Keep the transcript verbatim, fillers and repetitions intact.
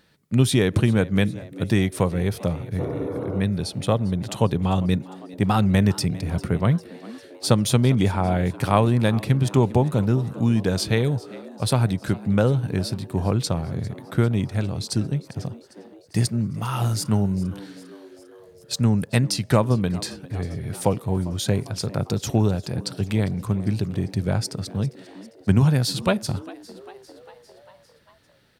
Nu siger jeg primært mænd, og det er ikke for at være efter øh, mændene som sådan, men jeg tror, det er meget mænd. Det er meget en mandeting, det her prepper, ikke? Som, som egentlig har gravet en eller anden kæmpe stor bunker ned ude i deres have, og så har de købt mad, øh, så de kunne holde sig øh, kørende i et halvt års tid, ikke? Altså, det er sådan meget sådan nogle, sådan nogle anti-government øh, folk over i U S A, altså der, der troede, at, at regeringen kun ville dem det, det værste og sådan noget, ikke? Men nu har det altså spredt sig.